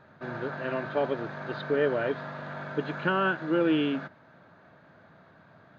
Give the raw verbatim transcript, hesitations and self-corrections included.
and, the, and on top of the, the square waves, but you can't really